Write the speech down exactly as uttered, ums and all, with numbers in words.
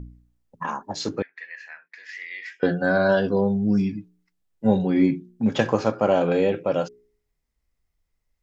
Ah, súper interesante, sí, suena algo muy, como muy, muchas cosas para ver, para